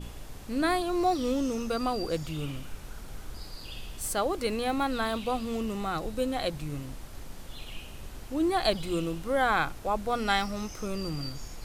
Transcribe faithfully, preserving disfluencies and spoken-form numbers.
Nan mo hu num be ma wo aduonu. Sa wo de niema nan bo hu num a wo benya aduonu. Wunya aduonu bra wabo nan ho mprenum no.